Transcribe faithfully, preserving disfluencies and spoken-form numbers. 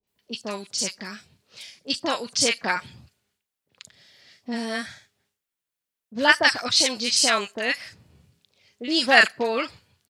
I to ucieka. I to ucieka. W latach osiemdziesiątych Liverpool